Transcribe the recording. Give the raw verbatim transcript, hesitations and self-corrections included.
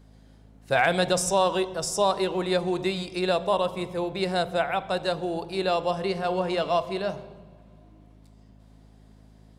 فعمد الصائغ اليهودي إلى طرف ثوبها فعقده إلى ظهرها وهي غافلة،